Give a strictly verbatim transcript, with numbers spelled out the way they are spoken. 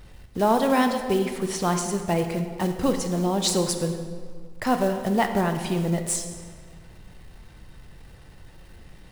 Lard a round of beef with slices of bacon and put in a large saucepan. Cover and let brown a few minutes.